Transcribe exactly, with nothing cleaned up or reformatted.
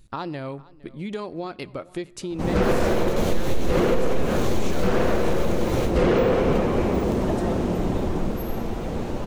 I know, but you don't want it but fifteen minutes.